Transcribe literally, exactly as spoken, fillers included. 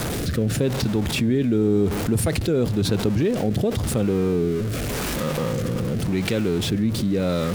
Parce qu'en fait, donc, tu es le, le facteur de cet objet, entre autres, enfin, le, euh, en tous les cas, le, celui qui a